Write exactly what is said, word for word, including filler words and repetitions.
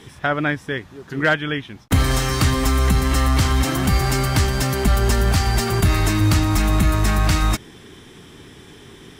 Have a nice day. Congratulations.